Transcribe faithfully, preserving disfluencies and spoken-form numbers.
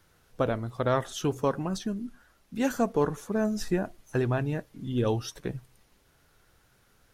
Para mejorar su formación, viaja por Francia, Alemania y Austria.